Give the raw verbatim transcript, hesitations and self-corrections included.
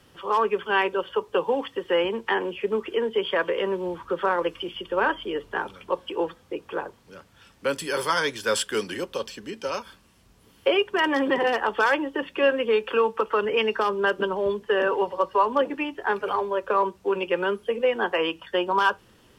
Vooral gevraagd of ze op de hoogte zijn en genoeg inzicht hebben in hoe gevaarlijk die situatie is daar, ja. op die oversteekplaats. Ja. Bent u ervaringsdeskundige op dat gebied daar? Ik ben een uh, ervaringsdeskundige. Ik loop van de ene kant met mijn hond uh, over het wandelgebied en van de andere kant woon ik in Münstergeleen en rijd ik regelmatig